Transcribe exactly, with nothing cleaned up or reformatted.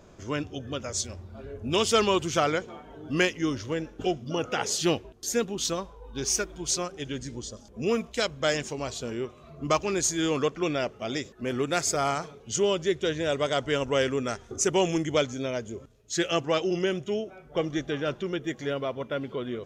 joignent augmentation. Non seulement au touche à l'heure, mais ils joignent augmentation. cinq pour cent, de sept pour cent et de dix pour cent. Moun qui a ba information yo, m'pa connait si l'autre l'Ona a parlé, mais l'Ona ça, jouer un directeur général pas capable employer l'Ona. C'est pas un monde qui va le dire dans la radio. C'est employé ou même tout comme directeur général tout mettre clé en bas pour ta micro.